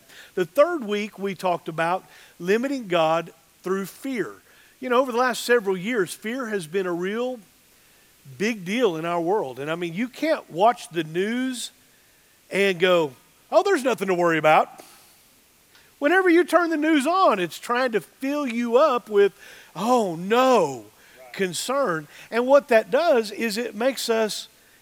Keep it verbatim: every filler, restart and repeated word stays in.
The third week, we talked about limiting God through fear. You know, over the last several years, fear has been a real big deal in our world. And I mean, you can't watch the news and go, oh, there's nothing to worry about. Whenever you turn the news on, it's trying to fill you up with, oh no, right. concern. And what that does is it makes us